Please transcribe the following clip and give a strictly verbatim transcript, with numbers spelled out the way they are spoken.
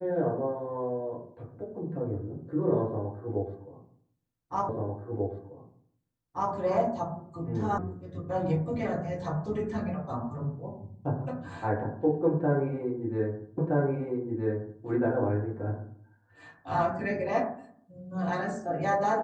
아마 닭볶음탕이었나? 그거 나와서 아마 그거 먹었을 거야. 아, 아마 그거 먹었을 거야. 아 그래? 닭볶음탕. 그래도 난 예쁘게 하네. 닭도리탕이라고 안 부르고. 아 닭볶음탕이 이제 볶음탕이 이제 우리나라 말이니까. 아 그래 그래? 음 알았어. 야 나